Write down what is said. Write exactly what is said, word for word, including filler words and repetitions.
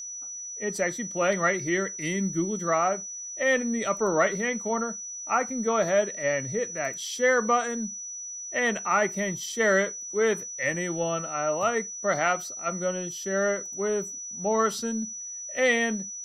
It's actually playing right here in Google Drive. And in the upper right hand corner, I can go ahead and hit that share button. And I can share it with anyone I like. Perhaps I'm going to share it with Morrison. And